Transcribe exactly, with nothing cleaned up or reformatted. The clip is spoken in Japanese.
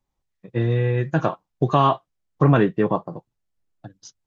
えー、なんか、他、これまで行ってよかったとこあります？